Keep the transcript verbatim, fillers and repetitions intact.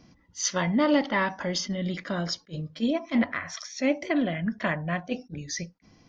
Swarnalata personally calls Pinky and asks her to learn Carnatic music.